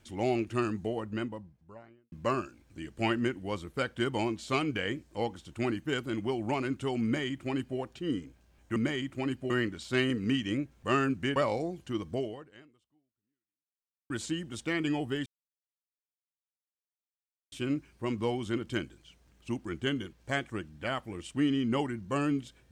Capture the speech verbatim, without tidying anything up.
Long-term board member Brian Byrne. The appointment was effective on Sunday, August the twenty-fifth, and will run until May twenty fourteen. To May twenty-fourth, during the same meeting, Byrne bid well to the board and the school community, received a standing ovation from those in attendance. Superintendent Patrick Dappler Sweeney noted Byrne's